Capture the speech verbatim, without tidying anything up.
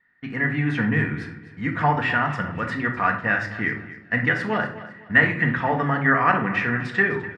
interviews or news, you call the shots on what's in your podcast queue. And guess what? Now you can call them on your auto insurance too.